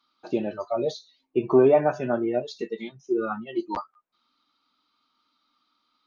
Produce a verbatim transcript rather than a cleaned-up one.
acciones locales incluían nacionalidades que tenían ciudadanía lituana.